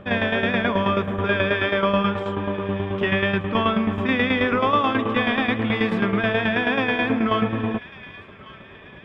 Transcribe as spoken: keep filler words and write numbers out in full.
Ο Θεός και των θυρών και κλεισμένων